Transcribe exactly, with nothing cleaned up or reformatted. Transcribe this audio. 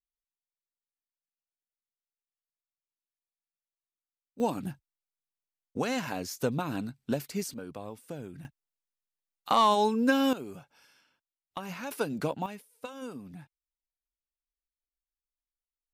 one. Where has the man left his mobile phone? Oh no! I haven't got my phone.